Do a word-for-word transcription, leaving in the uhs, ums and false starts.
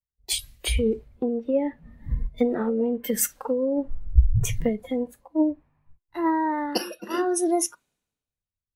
to, to India, and I went to school, Tibetan school. Uh, I was in a school.